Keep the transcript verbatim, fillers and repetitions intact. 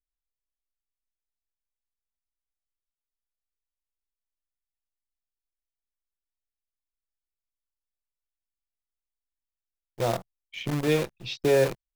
Ya şimdi işte